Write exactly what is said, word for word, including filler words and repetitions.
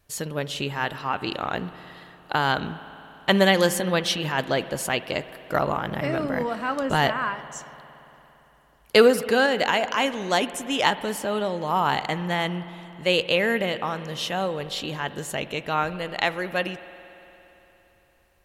listened when she had Javi on. Um, and then I listened when she had like the psychic girl on, I Ooh, remember. How was but that? It was good. I, I liked the episode a lot. And then they aired it on the show when she had the psychic on, and everybody